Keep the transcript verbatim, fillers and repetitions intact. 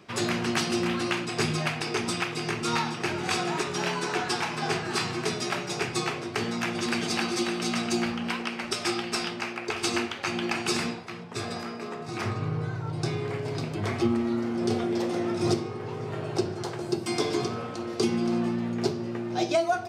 Ahí llegó.